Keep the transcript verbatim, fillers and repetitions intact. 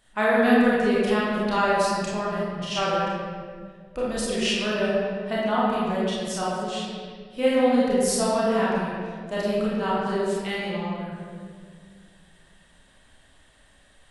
I remembered the account of Dives in torment and shuddered. But Mister Shmurda had not been rich and selfish. He had only been so unhappy that he could not live any longer.